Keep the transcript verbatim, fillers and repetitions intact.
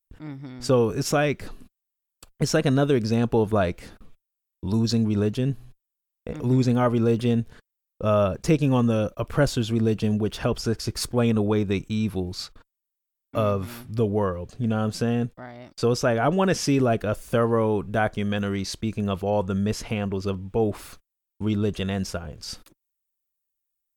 Mm-hmm. So it's like it's like another example of like losing religion, mm-hmm. losing our religion, uh, taking on the oppressor's religion, which helps us explain away the evils of mm-hmm. the world. You know what I'm saying? Right. So it's like I want to see like a thorough documentary speaking of all the mishandles of both religion and science.